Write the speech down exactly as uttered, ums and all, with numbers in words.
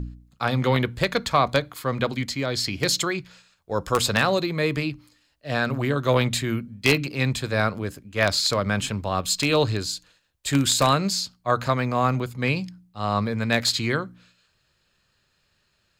I am going to pick a topic from W T I C history or personality maybe, and we are going to dig into that with guests. So I mentioned Bob Steele. His two sons are coming on with me um, in the next year.